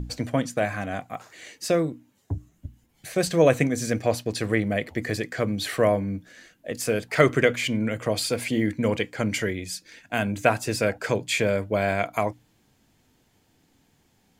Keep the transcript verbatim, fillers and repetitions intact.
Interesting points there, Hannah. So, first of all, I think this is impossible to remake because it comes from, it's a co-production across a few Nordic countries, and that is a culture where I'll